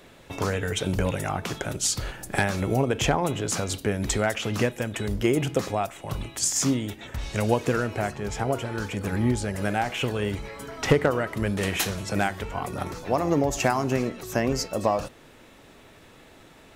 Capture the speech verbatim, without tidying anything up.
operators and building occupants. And one of the challenges has been to actually get them to engage with the platform, to see you know, what their impact is, how much energy they're using, and then actually take our recommendations and act upon them. One of the most challenging things about